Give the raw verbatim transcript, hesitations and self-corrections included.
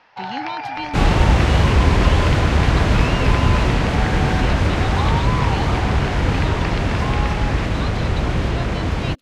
Do you want to be alone?